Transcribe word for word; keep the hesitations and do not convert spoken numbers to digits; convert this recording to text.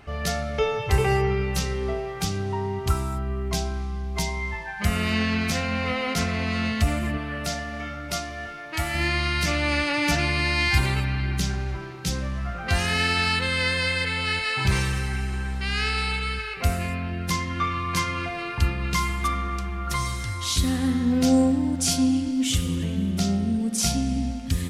山无情，水无情，